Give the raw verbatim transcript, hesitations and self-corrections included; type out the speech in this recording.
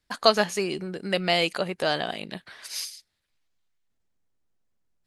Las cosas así de de médicos y toda la vaina.